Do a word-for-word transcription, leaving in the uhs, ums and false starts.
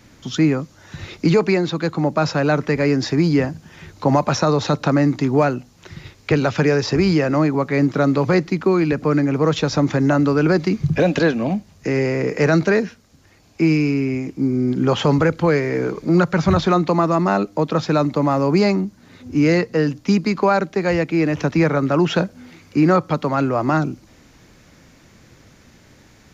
sus hijos. Y yo pienso que es como pasa el arte que hay en Sevilla, como ha pasado exactamente igual que en la Feria de Sevilla, ¿no? Igual que entran dos béticos y le ponen el broche a San Fernando del Betis. Eran tres, ¿no? Eh, eran tres. Y mm, los hombres, pues, unas personas se lo han tomado a mal, otras se lo han tomado bien. Y es el típico arte que hay aquí en esta tierra andaluza y no es para tomarlo a mal.